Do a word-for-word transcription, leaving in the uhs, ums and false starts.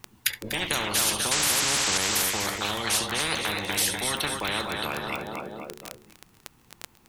Meta was so snowflake for hours a day and is supported by advertising.